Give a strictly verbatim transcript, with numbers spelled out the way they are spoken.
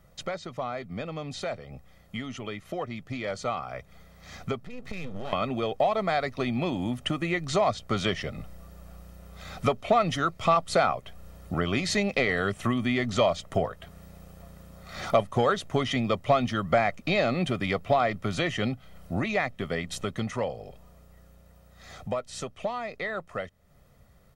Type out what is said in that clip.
specified minimum setting, usually forty P S I. The P P one will automatically move to the exhaust position. The plunger pops out, releasing air through the exhaust port. Of course, pushing the plunger back into the applied position reactivates the control. But supply air pressure